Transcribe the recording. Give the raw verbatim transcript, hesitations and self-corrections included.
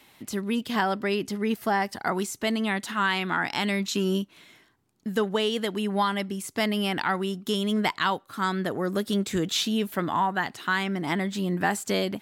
to recalibrate, to reflect. Are we spending our time, our energy, the way that we want to be spending it? Are we gaining the outcome that we're looking to achieve from all that time and energy invested?